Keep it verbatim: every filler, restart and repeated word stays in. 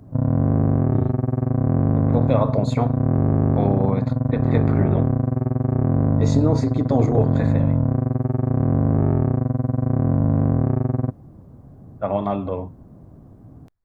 Il faut faire attention, il faut être très très prudent. Et sinon, c'est qui ton joueur préféré? Ronaldo.